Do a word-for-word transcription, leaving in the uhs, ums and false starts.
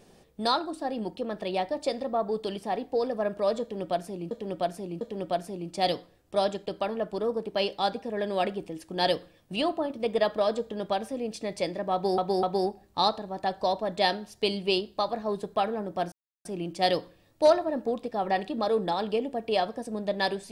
నాలుగోసారి ముఖ్యమంత్రి అయ్యాక చంద్రబాబు తొలిసారి పోలవరం ప్రాజెక్టును పరిశీలించును పరిశీలించును పరిశీలించారు. ప్రాజెక్టు పనుల పురోగతిపై అధికారులను అడిగి తెలుసుకున్నారు. వ్యూ పాయింట్ దగ్గర ప్రాజెక్టును పరిశీలించిన చంద్రబాబు బాబు ఆ తర్వాత copper dam, spillway, power house పనులను పరిశీలించారు. పోలవరం పూర్తి కావడానికి మరో నాలుగేళ్లు పట్టే అవకాశం ఉందన్నారు.